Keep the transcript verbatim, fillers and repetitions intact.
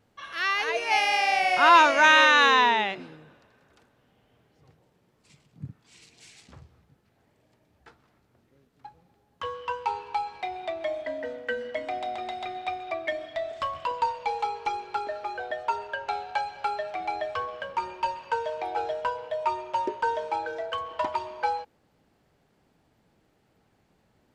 Aye. All right.